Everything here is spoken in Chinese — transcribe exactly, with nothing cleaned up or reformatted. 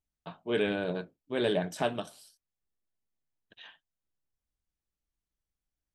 为了为了两餐嘛。